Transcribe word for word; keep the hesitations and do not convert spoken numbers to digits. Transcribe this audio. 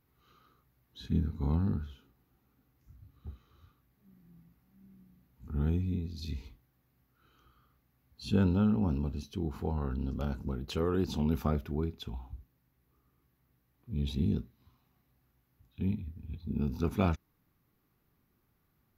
See the colors? Crazy. See another one, but it's too far in the back. But it's early, it's only five to eight, so you see it. See? That's the flash.